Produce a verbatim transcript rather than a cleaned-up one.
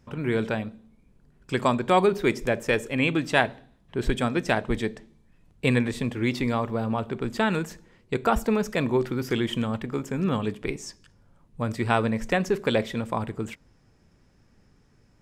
in real time. Click on the toggle switch that says Enable Chat to switch on the chat widget. In addition to reaching out via multiple channels, your customers can go through the solution articles in the knowledge base. Once you have an extensive collection of articles